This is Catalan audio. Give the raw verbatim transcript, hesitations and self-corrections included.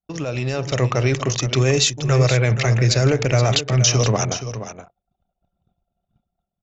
La línia del ferrocarril constitueix una barrera infranquejable per a l'expansió urbana.